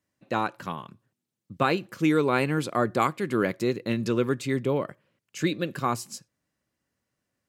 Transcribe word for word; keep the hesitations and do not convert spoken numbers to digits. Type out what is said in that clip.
dot com. Bite Clear Aligners are doctor-directed and delivered to your door. Treatment costs